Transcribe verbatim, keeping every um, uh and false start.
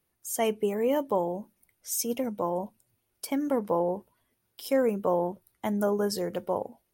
Siberia Bowl, Cedar Bowl, Timber Bowl, Curie Bowl, and the Lizard Bowl.